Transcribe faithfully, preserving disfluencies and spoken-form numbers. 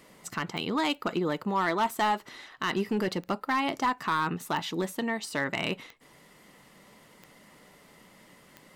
content you like, what you like more or less of, uh, you can go to bookriot dot com slash listener survey.